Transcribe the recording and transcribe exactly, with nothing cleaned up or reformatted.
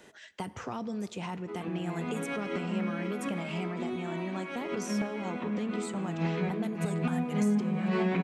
That problem that you had with that nail, and it's brought the hammer, and it's gonna hammer that nail, and you're like, that was so helpful, thank you so much. And then it's like, I'm gonna stay